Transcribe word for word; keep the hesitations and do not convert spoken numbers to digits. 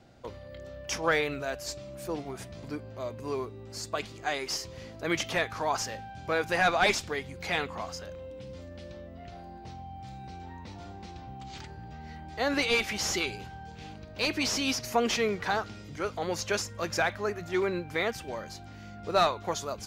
terrain that's filled with blue, uh, blue spiky ice, that means you can't cross it. But if they have Ice Break, you can cross it. And the A P C. A P Cs function kind of almost just exactly like they do in Advance Wars. Without, of course, without